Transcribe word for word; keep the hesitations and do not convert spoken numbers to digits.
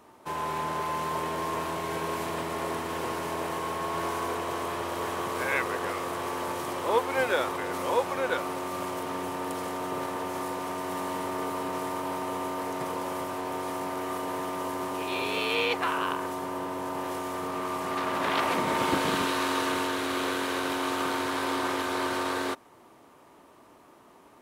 There we go. Open it up, man. Open it up.